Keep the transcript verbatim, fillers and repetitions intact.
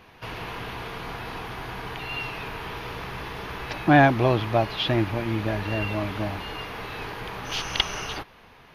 My air blows about the same as what you guys have on it going.